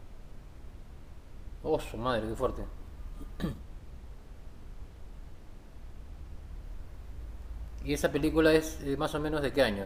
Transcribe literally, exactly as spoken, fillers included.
Oh, su madre, qué fuerte. ¿Y esa película es eh, más o menos de qué año?